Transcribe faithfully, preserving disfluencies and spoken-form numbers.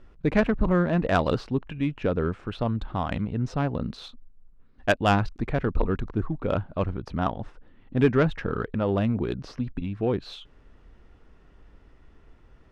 The caterpillar and Alice looked at each other for some time in silence. At last the caterpillar took the hookah out of its mouth, and addressed her in a languid, sleepy voice.